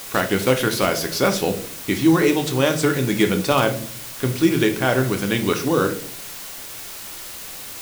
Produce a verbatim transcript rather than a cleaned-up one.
Practice exercise successful if you were able to answer in the given time, completed a pattern with an English word,